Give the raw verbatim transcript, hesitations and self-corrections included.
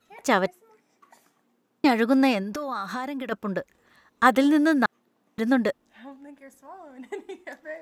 ചവഞ്ഞഴുകുന്ന എന്തോ ആഹാരം കിടപ്പുണ്ട്. അതിൽ നിന്ന് വരുന്നുണ്ട്.